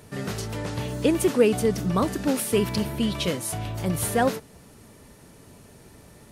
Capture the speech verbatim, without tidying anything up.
integrated multiple safety features and self